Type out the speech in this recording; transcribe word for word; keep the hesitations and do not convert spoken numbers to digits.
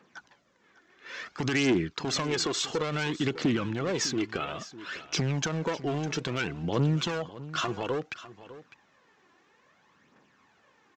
그들이 토성에서 소란을 일으킬 염려가 있으니까 중전과 옹주 등을 먼저 강화로